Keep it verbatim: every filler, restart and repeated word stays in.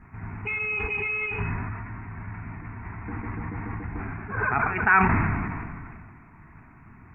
Kapal hitam.